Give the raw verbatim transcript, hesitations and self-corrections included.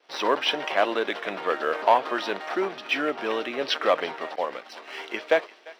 Sorption Catalytic Converter offers improved durability and scrubbing performance, effect